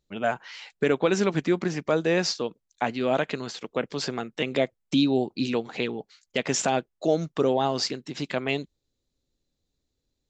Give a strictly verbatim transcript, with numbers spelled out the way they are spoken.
¿verdad? Pero ¿cuál es el objetivo principal de esto? Ayudar a que nuestro cuerpo se mantenga activo y longevo, ya que está comprobado científicamente